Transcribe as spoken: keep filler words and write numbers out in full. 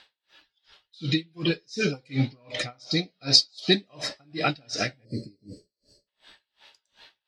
Zudem wurde Silver King Broadcasting als Spin-off an die Anteilseigner gegeben.